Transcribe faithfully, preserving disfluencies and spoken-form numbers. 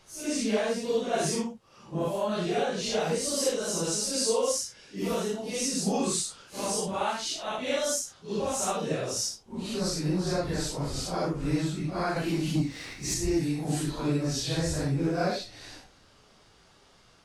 reais em todo o Brasil. Uma forma de garantir a ressocialização dessas pessoas e fazer com que esses muros façam parte apenas do passado delas. O que nós queremos é abrir as portas para o preso e para aquele que esteve em conflito com ele, mas já está em liberdade,